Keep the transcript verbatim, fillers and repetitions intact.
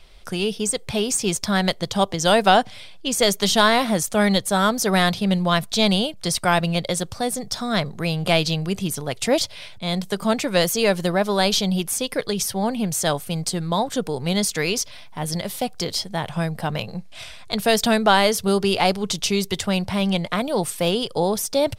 Clear he's at peace, his time at the top is over. He says the Shire has thrown its arms around him and wife Jenny, describing it as a pleasant time re-engaging with his electorate, and the controversy over the revelation he'd secretly sworn himself into multiple ministries hasn't affected that homecoming. And first home buyers will be able to choose between paying an annual fee or stamp